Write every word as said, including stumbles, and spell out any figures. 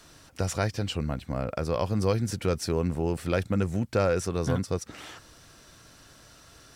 Das reicht dann schon manchmal. Also auch in solchen Situationen, wo vielleicht mal eine Wut da ist oder sonst ja. was.